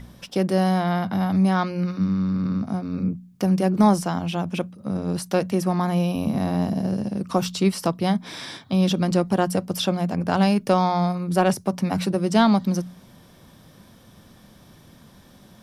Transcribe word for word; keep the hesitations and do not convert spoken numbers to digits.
Kiedy miałam tę diagnozę, że, że z tej złamanej kości w stopie i że będzie operacja potrzebna i tak dalej, to zaraz po tym, jak się dowiedziałam o tym,